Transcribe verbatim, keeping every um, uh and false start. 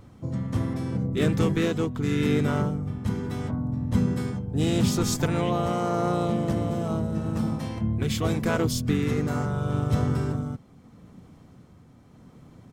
jen tobě do klína, níž se strnulá myšlenka rozpíná.